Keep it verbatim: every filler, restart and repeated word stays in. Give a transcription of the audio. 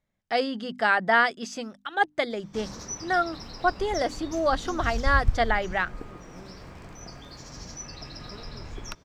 ꯑꯩꯒꯤ ꯀꯥꯗ ꯏꯁꯤꯡ ꯑꯃꯠꯇ ꯂꯩꯇꯦ! ꯅꯪ ꯍꯣꯇꯦꯜ ꯑꯁꯤꯕꯨ ꯑꯁꯨꯝꯍꯥꯏꯅ ꯆꯂꯥꯏꯕ꯭ꯔꯥ?